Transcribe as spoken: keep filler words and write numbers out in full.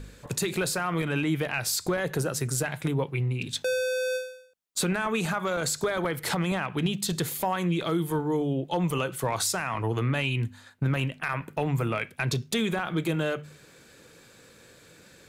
Particular sound, we're going to leave it as square because that's exactly what we need. So now we have a square wave coming out. We need to define the overall envelope for our sound, or the main, the main amp envelope. And to do that, we're going to